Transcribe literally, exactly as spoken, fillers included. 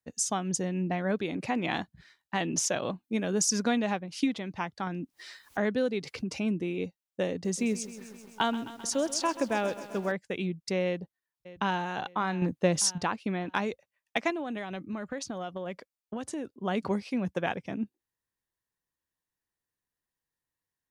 slums in Nairobi in Kenya. And so, you know, this is going to have a huge impact on our ability to contain the the disease. Um, so let's talk about the work that you did uh, on this document. I, I kind of wonder on a more personal level, like, what's it like working with the Vatican?